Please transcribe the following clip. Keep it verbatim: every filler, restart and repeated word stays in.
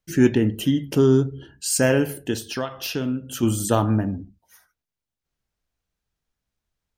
für den Titel "Self Destruction" zusammen.